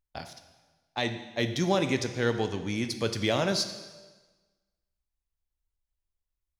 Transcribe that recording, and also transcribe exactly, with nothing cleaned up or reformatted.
left. I, I do want to get to Parable of the Weeds, but to be honest,